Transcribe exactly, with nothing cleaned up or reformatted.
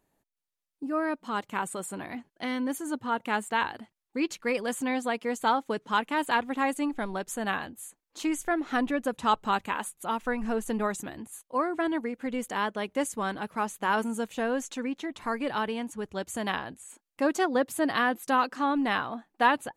You're a podcast listener, and this is a podcast ad. Reach great listeners like yourself with podcast advertising from Libsyn Ads. Choose from hundreds of top podcasts offering host endorsements, or run a reproduced ad like this one across thousands of shows to reach your target audience with Libsyn Ads. Go to libsyn ads dot com now. That's